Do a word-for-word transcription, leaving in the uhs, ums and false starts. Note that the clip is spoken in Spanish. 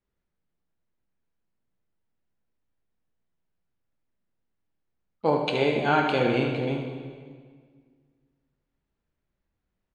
Ok, ah, qué bien, qué bien.